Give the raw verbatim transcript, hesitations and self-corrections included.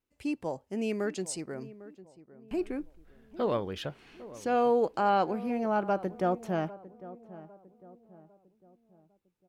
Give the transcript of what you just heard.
people in the emergency room. Hey, Drew. Hello, Alicia. So uh, we're hearing a lot about the Delta.